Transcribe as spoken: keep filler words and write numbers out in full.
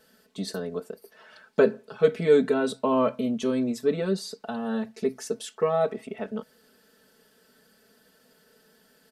do something with it. But hope you guys are enjoying these videos. Uh, click subscribe if you have not.